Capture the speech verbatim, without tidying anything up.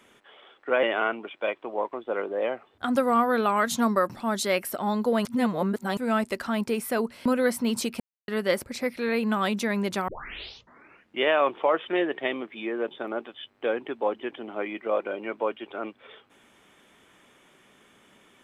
try and respect the workers that are there. And there are a large number of projects ongoing throughout the county, so motorists need to consider this, particularly now during the job. Yeah, unfortunately, the time of year that's in it, it's down to budget and how you draw down your budget. And